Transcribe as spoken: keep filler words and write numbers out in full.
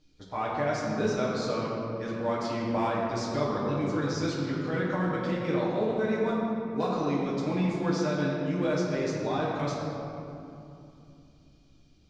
Podcast, and this episode is brought to you by Discover. Looking for an assist with your credit card but can't get a hold of anyone? Luckily, with twenty-four seven U S based live customer